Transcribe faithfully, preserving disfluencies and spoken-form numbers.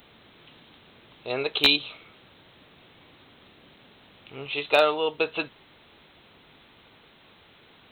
and the key. And she's got her little bits of